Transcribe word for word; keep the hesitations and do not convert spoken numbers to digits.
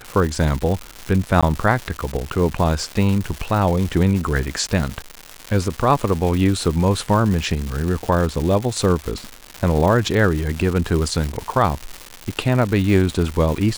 for example, been found practicable to apply steam to plowing to any great extent. As the profitable use of most farm machinery requires a level surface and a large area given to a single crop, it cannot be used as well east